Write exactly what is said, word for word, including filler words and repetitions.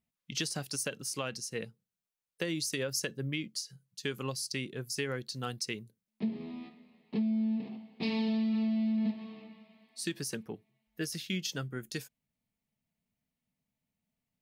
You just have to set the sliders here. There you see I've set the mute to a velocity of zero to nineteen. Super simple. There's a huge number of different